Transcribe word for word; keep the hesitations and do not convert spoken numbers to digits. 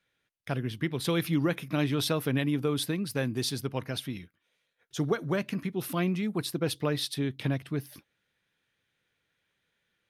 categories of people. So if you recognize yourself in any of those things, then this is the podcast for you. So where, where can people find you? What's the best place to connect with?